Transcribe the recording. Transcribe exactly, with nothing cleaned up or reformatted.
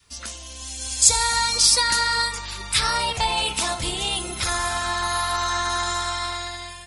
正声台北调频台。